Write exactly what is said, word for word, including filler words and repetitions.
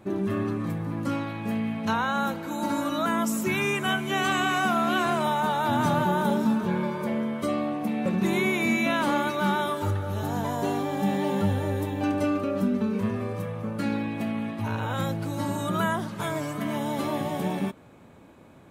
Akulah sinarnya dia lautan, akulah airnya.